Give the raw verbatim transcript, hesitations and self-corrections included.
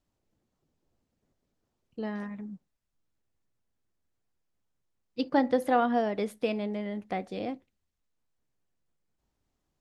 Claro. ¿Y cuántos trabajadores tienen en el taller?